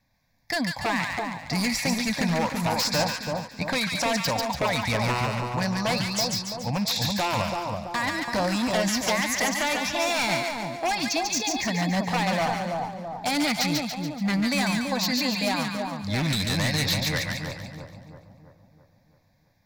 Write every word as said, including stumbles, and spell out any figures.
更快 Do you think you can walk faster? 你可以再走快一点吗 We're late 我们迟到了 I'm going as fast as I can 我已经尽可能的快了 Energy 能量或是力量 You need an energy drink